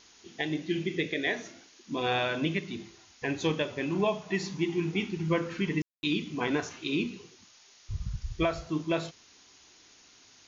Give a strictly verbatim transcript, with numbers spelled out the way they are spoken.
and it will be taken as uh, negative, and so the value of this bit will be two to the power three, that is eight minus eight plus two plus